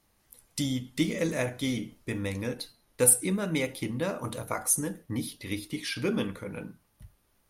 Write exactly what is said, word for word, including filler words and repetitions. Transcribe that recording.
Die D L R G bemängelt, dass immer mehr Kinder und Erwachsene nicht richtig schwimmen können.